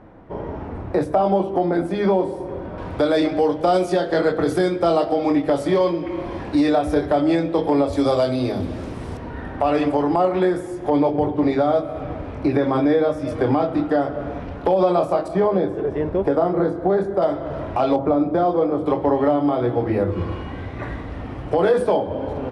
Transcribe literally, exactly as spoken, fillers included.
Estamos convencidos de la importancia que representa la comunicación y el acercamiento con la ciudadanía, para informarles con oportunidad y de manera sistemática todas las acciones que dan respuesta a lo planteado en nuestro programa de gobierno. Por eso,